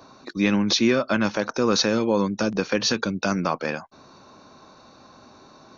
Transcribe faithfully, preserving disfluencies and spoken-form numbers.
Li anuncia en efecte la seva voluntat de fer-se cantant d'òpera.